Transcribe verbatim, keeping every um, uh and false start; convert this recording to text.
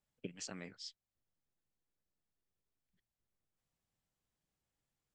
Y mis amigos.